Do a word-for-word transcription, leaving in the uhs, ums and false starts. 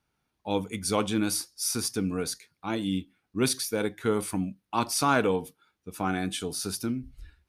of exogenous system risk, that is risks that occur from outside of the financial system.